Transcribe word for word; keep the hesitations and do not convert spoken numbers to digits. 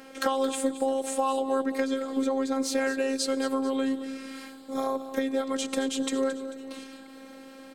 college football follower because it was always on Saturdays, so I never really uh, paid that much attention to it.